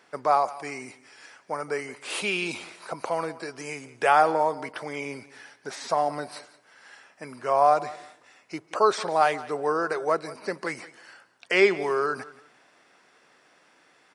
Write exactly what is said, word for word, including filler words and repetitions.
about the one of the key components of the dialogue between the psalmist and God. He personalized the word. It wasn't simply a word.